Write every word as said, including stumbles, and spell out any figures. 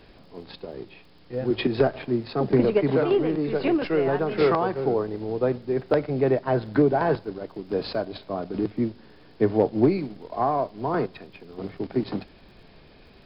on stage, yeah. which is actually something that people don't really exactly true. They don't true. try for anymore. They, if they can get it as good as the record, they're satisfied. But if you, if what we, our, my intention, I'm sure Pete's intention,